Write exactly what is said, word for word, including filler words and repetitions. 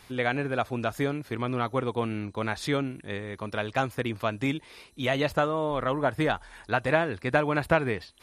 Leganés de la Fundación, firmando un acuerdo con, con Acción eh, contra el cáncer infantil. Y haya estado Raúl García, lateral. ¿Qué tal? Buenas tardes.